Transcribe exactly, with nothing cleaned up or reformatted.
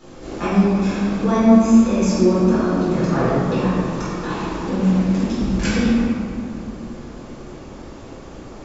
And once there's water in the toilet, yeah, I don't want to keep it.